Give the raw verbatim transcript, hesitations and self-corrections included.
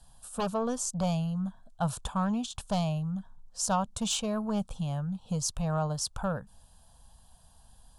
frivolous dame of tarnished fame sought to share with him his perilous purse.